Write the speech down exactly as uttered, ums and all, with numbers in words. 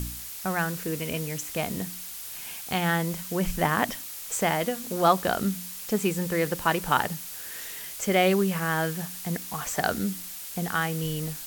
around food and in your skin. And with that said, welcome to season three of the Potty Pod. Today we have an awesome, and I mean